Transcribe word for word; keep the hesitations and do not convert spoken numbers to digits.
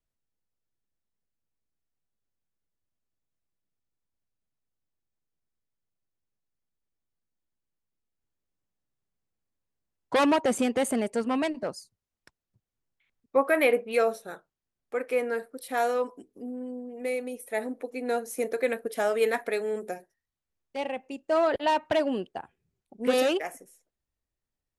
¿Cómo te sientes en estos momentos? Poco nerviosa, porque no he escuchado, mm, me, me distraes un poquito, no, siento que no he escuchado bien las preguntas. Te repito la pregunta, ¿ok? Muchas gracias.